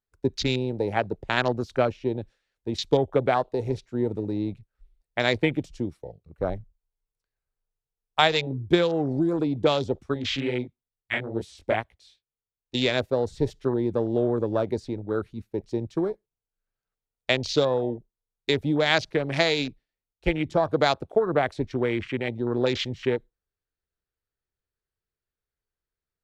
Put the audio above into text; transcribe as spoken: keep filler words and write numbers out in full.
the team. They had the panel discussion. They spoke about the history of the league. And I think it's twofold, okay? I think Bill really does appreciate and respect the N F L's history, the lore, the legacy, and where he fits into it. And so if you ask him, hey, can you talk about the quarterback situation and your relationship